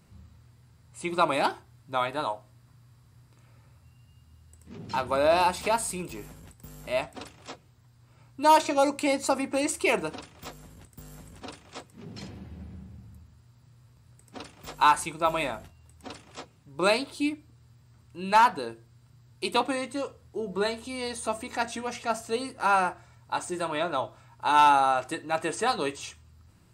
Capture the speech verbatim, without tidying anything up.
cinco da manhã? Não, ainda não. Agora acho que é a Cindy. É. Não, acho que agora o Kennedy só vem pela esquerda. Ah, cinco da manhã. Blank, nada. Então, por exemplo, o Blank só fica ativo, acho que às três, a, às seis da manhã, não. A, na terceira noite.